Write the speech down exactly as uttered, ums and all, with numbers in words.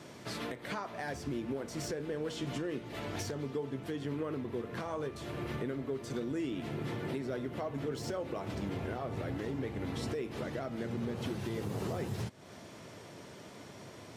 A cop asked me once, he said, man, what's your dream? I said, I'm going to go Division One, I'm going to go to college, and I'm going to go to the league. And he's like, you'll probably go to cell block duty. And I was like, man, you're making a mistake. Like, I've never met you a day in my life.